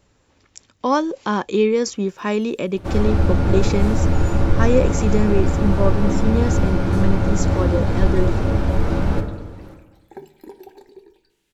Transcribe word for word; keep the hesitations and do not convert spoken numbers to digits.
all are areas with highly educated populations, higher accident rates involving seniors and amenities for the elderly.